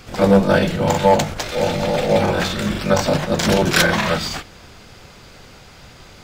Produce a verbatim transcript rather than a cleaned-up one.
他の代表のお話になさった通りであります。